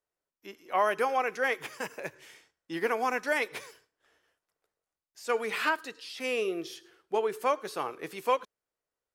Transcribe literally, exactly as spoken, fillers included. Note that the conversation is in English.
Or I don't want to drink. You're going to want to drink. So we have to change what we focus on. If you focus